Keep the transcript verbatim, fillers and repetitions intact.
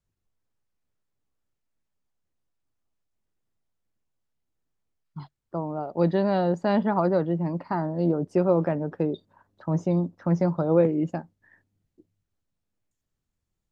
懂了，我真的虽然是好久之前看，有机会我感觉可以重新重新回味一下。